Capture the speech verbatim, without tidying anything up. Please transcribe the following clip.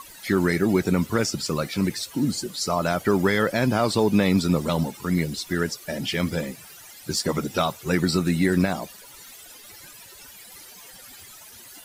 Curator with an impressive selection of exclusive, sought-after, rare, and household names in the realm of premium spirits and champagne. Discover the top flavors of the year now.